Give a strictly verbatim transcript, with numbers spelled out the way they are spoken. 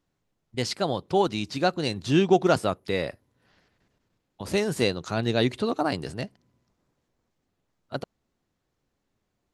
で、しかも当時いち学年じゅうごクラスあって、もう先生の管理が行き届かないんですね。